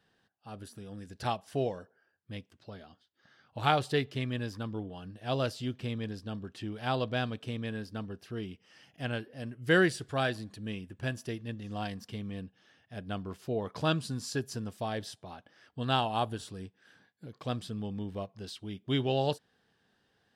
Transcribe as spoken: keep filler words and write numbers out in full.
Obviously, only the top four make the playoffs. Ohio State came in as number one. L S U came in as number two. Alabama came in as number three. And, a, and very surprising to me, the Penn State Nittany Lions came in at number four. Clemson sits in the five spot. Well, now, obviously, uh, Clemson will move up this week. We will also